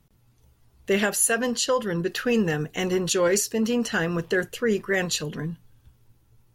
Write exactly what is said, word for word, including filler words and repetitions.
They have seven children between them and enjoy spending time with their three grandchildren.